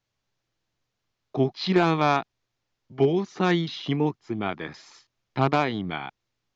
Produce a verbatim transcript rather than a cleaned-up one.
こちらは防災下妻です。ただいま